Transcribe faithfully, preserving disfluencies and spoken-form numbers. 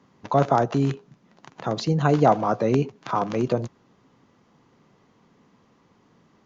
唔該快啲，頭先喺油麻地咸美頓